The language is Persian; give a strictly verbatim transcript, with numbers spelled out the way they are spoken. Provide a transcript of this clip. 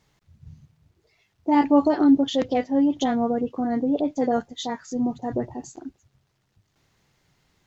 در واقع آن با شرکت‌های جمع‌آوری کنندهی اطلاعات شخصی مرتبط هستند.